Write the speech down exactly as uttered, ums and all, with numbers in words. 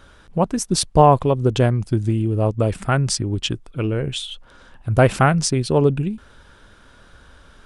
What is the sparkle of the gem to thee without thy fancy which it allures? And thy fancy is all a dream?